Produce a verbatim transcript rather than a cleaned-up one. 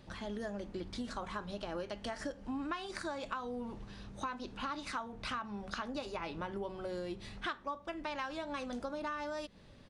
แค่เรื่องเล็กๆที่เขาทำให้แกเว้ยแต่แกคือไม่เคยเอาความผิดพลาดที่เขาทำครั้งใหญ่ๆมารวมเลยหักลบกันไปแล้วยังไงมันก็ไม่ได้เว้ย